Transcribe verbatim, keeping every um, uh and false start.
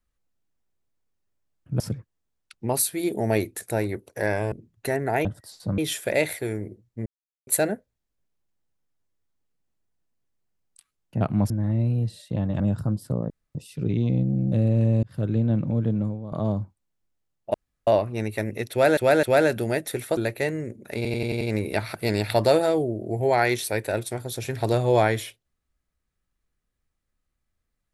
مصري. مصري وميت. طيب آه كان ألف وتسعمية. عايش في آخر مية سنة. لا مصري عايش يعني مية وخمسة وعشرين. آه خلينا نقول ان هو اه اه يعني كان اتولد اتولد اتولد ومات في الفترة اللي كان يعني يعني حضرها وهو عايش ساعتها ألف وتسعمية وخمسة وعشرين، حضرها وهو عايش.